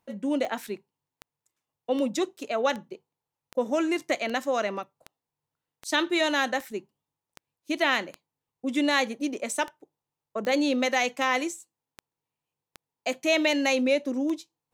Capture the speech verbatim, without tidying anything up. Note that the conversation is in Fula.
dunde Afrique omo jokki e wadde ko hollirta e nafoore makko. Championnat d'Afrique hitande ujunaji ɗiɗi e sappo o dañi médaille kalis e temen nayi meturuji